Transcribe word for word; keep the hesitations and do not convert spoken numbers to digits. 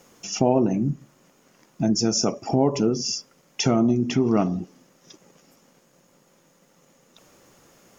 falling and their supporters turning to run.